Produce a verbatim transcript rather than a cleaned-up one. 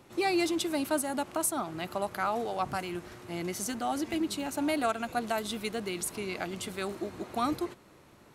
E aí a gente vem fazer a adaptação, né? Colocar o, o aparelho é, nesses idosos e permitir essa melhora na qualidade de vida deles, que a gente vê o, o quanto